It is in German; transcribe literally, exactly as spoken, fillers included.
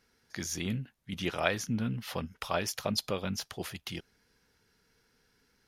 gesehen, wie die Reisenden von Preistransparenz profitieren.